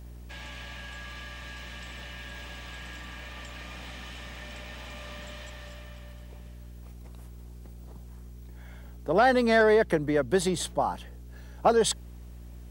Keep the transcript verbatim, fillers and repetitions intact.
The landing area can be a busy spot. Other